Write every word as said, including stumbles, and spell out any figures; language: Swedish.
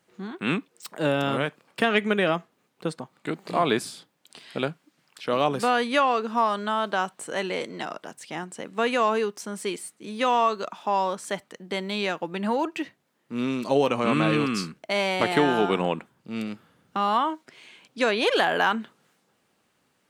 Mm. Mm. Uh, right. Kan jag rekommendera. Testa. Gott. Alice. Eller? Kör Alice. Vad jag har nördat, eller nördat ska jag inte säga. Vad jag har gjort sen sist. Jag har sett den nya Robin Hood. Mm, åh, det har jag med mm. gjort. Eh, Parkour Robin Hood. Mm. Ja. Jag gillar den.